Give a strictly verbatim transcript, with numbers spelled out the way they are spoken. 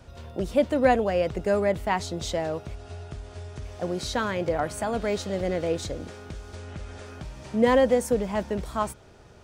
We hit the runway at the Go Red Fashion Show, and we shined at our celebration of innovation. None of this would have been possible